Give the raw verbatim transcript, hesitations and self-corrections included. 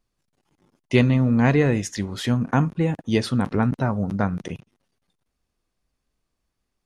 Tiene un área de distribución amplia y es una planta abundante.